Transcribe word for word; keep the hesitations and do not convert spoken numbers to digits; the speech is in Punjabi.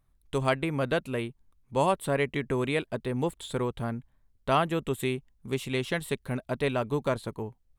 ਤੁਹਾਡੀ ਮਦਦ ਲਈ ਬਹੁਤ ਸਾਰੇ ਟਿਊਟੋਰੀਅਲ ਅਤੇ ਮੁਫ਼ਤ ਸਰੋਤ ਹਨ ਤਾਂ ਜੋ ਤੁਸੀਂ ਵਿਸ਼ਲੇਸ਼ਣ ਸਿੱਖਣ ਅਤੇ ਲਾਗੂ ਕਰ ਸਕੋ।